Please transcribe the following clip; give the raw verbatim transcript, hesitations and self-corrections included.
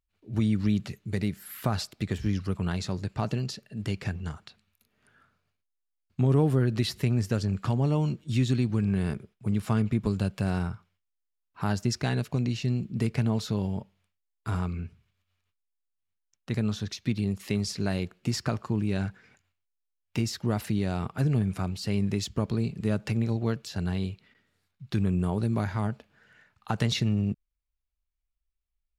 we read very fast because we recognize all the patterns. They cannot. Moreover, these things doesn't come alone. Usually when uh, when you find people that uh, has this kind of condition, they can also um, they can also experience things like dyscalculia, dysgraphia. I don't know if I'm saying this properly. They are technical words and I do not know them by heart. Attention